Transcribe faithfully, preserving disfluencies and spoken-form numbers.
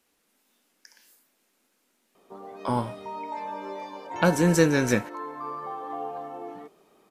ああ、全然全然。